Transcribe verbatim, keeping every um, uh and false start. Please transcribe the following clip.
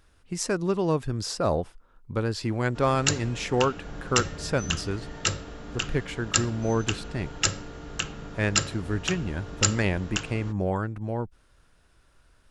He said little of himself, but as he went on in short, curt sentences, the picture grew more distinct, and to Virginia the man became more and more